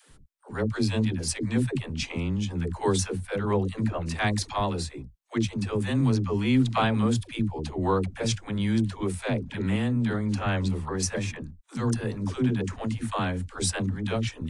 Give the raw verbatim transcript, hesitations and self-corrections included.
represented a significant change in the course of federal income tax policy, which until then was believed by most people to work best when used to affect demand during times of recession. The R T A included a twenty-five percent reduction